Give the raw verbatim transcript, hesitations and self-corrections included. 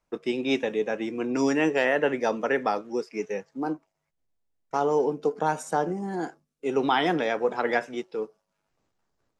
tinggi tadi dari menunya kayak dari gambarnya bagus gitu ya. Cuman kalau untuk rasanya ya lumayan lah ya buat harga segitu.